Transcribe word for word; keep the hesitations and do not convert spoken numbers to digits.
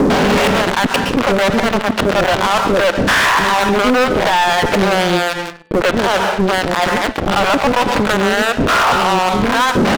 I think the resident to the outlet, I know that um, because when I met a lot of entrepreneurs, um, not